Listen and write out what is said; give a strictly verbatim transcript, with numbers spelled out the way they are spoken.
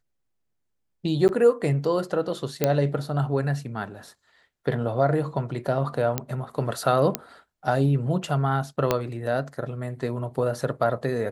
Y yo creo que en todo estrato social hay personas buenas y malas, pero en los barrios complicados que ham- hemos conversado hay mucha más probabilidad que realmente uno pueda ser parte de